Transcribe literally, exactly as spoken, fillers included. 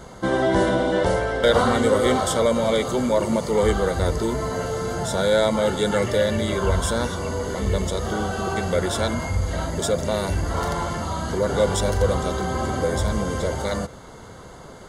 Bismillahirrahmanirrahim. Assalamualaikum warahmatullahi wabarakatuh. Saya Mayor Jenderal T N I Irwansyah, Pangdam satu Bukit Barisan, beserta keluarga besar Kodam satu Bukit Barisan mengucapkan